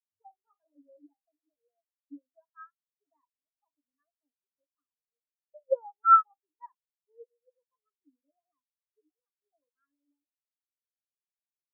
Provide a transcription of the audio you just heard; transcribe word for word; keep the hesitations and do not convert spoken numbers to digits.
เพื่อนชอบอะไรเยอะแยะเต็มไปหมดเลยมีเสื้อผ้าที่แบบไม่พอจะนั่งใส่ในเสื้อผ้าก็เยอะมากแล้วคือแบบเฮ้ยพี่ทุกคนทำอย่างนี้ได้ยังไงคือไม่อยากเหนื่อยมากเลยนะ